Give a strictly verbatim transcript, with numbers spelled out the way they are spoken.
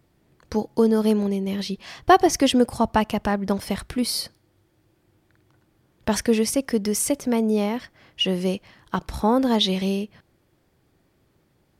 pour honorer mon énergie. Pas parce que je me crois pas capable d'en faire plus. Parce que je sais que de cette manière, je vais apprendre à gérer